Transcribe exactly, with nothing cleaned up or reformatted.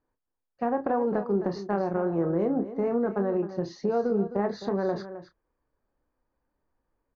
Cada pregunta contestada erròniament té una penalització d'un terç sobre les